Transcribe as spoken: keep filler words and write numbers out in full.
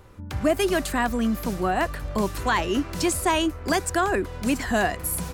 Whether you're travelling for work or play, just say, let's go with Hertz.